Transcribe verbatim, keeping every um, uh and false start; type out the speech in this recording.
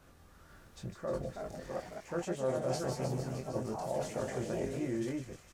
It's incredible. Churches are the best looking of the tall structures that you use.